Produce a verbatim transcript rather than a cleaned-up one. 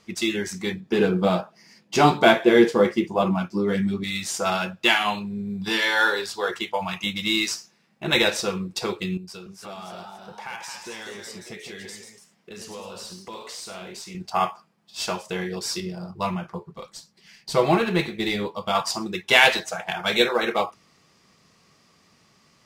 You can see there's a good bit of uh, junk back there. It's where I keep a lot of my Blu-ray movies. Uh, down there is where I keep all my D V Ds. And I got some tokens of uh, the past there with some pictures, as well as some books. Uh, you see in the top shelf there, you'll see uh, a lot of my poker books. So I wanted to make a video about some of the gadgets I have. I get it right about